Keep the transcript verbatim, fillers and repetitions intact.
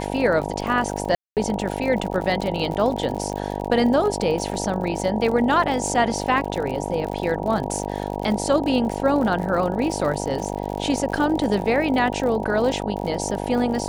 fear of the tasks that always interfered to prevent any indulgence, but in those days, for some reason, they were not as satisfactory as they appeared once, and so being thrown on her own resources, she succumbed to the very natural girlish weakness of feeling a